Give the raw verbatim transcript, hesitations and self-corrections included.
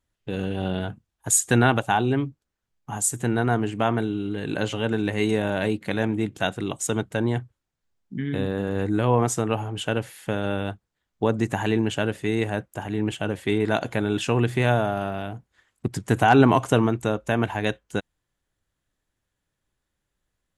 آه، حسيت ان انا بتعلم، وحسيت ان انا مش بعمل الاشغال اللي هي اي كلام دي بتاعت الاقسام التانية. امم. آه، اللي هو مثلا روح مش عارف، آه، ودي تحاليل مش عارف ايه، هات تحاليل مش عارف ايه. لا، كان الشغل فيها كنت بتتعلم اكتر ما انت بتعمل حاجات.